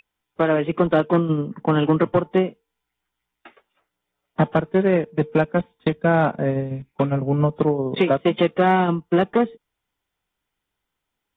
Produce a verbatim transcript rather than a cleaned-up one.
para ver si contaba con, con algún reporte. Aparte de, de placas, ¿checa eh, con algún otro Sí, dato? Se checan placas